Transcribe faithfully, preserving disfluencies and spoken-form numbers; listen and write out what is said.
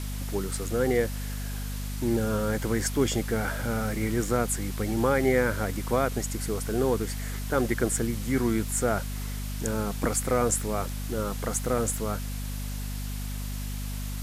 по полю сознания этого источника реализации, понимания, адекватности, всего остального. То есть там, где консолидируется пространство, пространство